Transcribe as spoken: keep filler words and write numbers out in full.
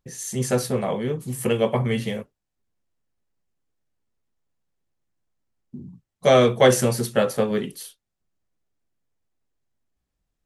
Sensacional, viu? O frango à parmegiana. Qua- Quais são seus pratos favoritos?